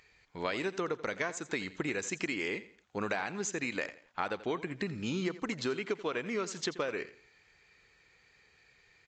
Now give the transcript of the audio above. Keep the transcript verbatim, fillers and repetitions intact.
வைரத்தோட பிரகாசத்தை இப்படி ரசிக்கிறியே, உன்னோட ஆனிவர்சரியில அதை போட்டுக்கிட்டு நீ எப்படி ஜொலிக்க போறன்னு யோசிச்சு பாரு.